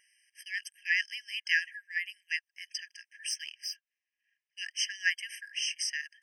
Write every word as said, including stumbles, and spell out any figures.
Mildred quietly laid down her riding whip and tucked up her sleeves. "What shall I do first?" she said.